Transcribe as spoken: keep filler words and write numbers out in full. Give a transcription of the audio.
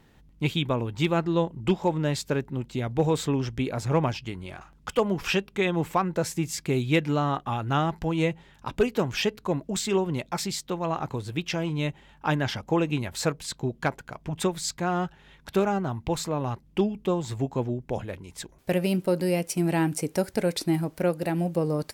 Nechýbalo divadlo, duchovné stretnutia, bohoslúžby a zhromaždenia. K tomu všetkému fantastické jedlá a nápoje a pritom všetkom usilovne asistovala ako zvyčajne aj naša kolegyňa v Srbsku Katka Pucovská, ktorá nám poslala túto zvukovú pohľadnicu. Prvým podujatím v rámci tohtoročného programu bolo